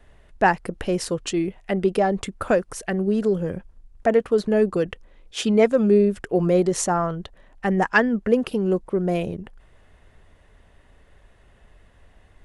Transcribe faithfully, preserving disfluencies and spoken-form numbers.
back a pace or two and began to coax and wheedle her, but it was no good. She never moved or made a sound, and the unblinking look remained.